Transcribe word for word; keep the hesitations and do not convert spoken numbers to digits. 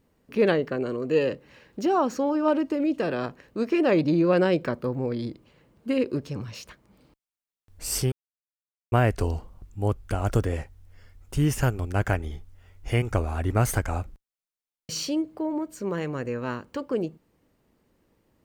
受けないかなので、じゃあそう言われてみたら受けない理由はないかと思い、で受けました。し前と持った後で T さんの中に変化はありましたか？信仰を持つ前までは特に